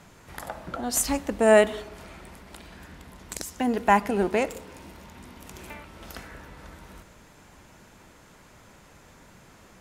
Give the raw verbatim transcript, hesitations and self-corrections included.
I'll just take the bird, just bend it back a little bit.